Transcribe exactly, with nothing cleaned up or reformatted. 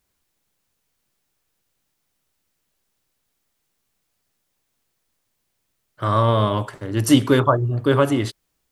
哦，OK，就自己规划规划自己的。